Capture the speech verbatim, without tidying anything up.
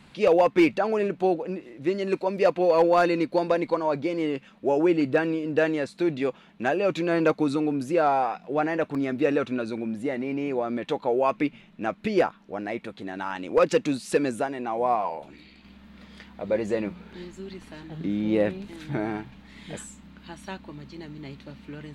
Kia wapi? Tangu nilipo venye nilikwambia hapo awali ni kwamba niko na wageni wawili ndani ndani ya studio, na leo tunaenda kuzungumzia, wanaenda kuniambia leo tunazungumzia nini, wametoka wapi na pia wanaitwa kina nani. Wacha tusemezane na wao. Habari zenu? Nzuri sana. Yep. Yes. Hasa kwa majina mimi naitwa Florence